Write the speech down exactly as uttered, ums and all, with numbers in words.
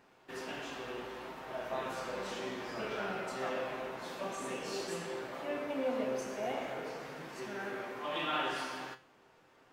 Open your lips a bit.